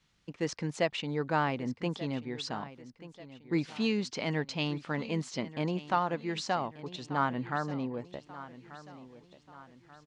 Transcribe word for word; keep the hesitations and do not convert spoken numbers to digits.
Make this conception your guide in thinking of yourself. Refuse to entertain for an instant any thought of yourself which is not in harmony with it.